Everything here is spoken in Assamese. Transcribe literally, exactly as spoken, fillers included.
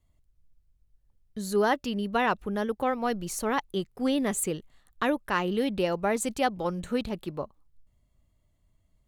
যোৱা তিনিবাৰ আপোনালোকৰ মই বিচৰা একোৱেই নাছিল আৰু কাইলৈ দেওবাৰ যেতিয়া বন্ধই থাকিব।